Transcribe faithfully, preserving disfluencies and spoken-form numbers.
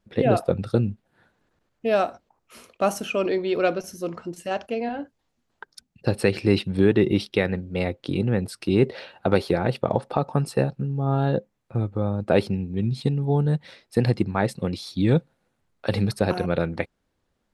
Playlist Ja, dann drin. ja. Warst du schon irgendwie oder bist du so ein Konzertgänger? Tatsächlich würde ich gerne mehr gehen, wenn es geht. Aber ja, ich war auf ein paar Konzerten mal. Aber da ich in München wohne, sind halt die meisten auch nicht hier. Und ich müsste halt Ah, immer dann weg.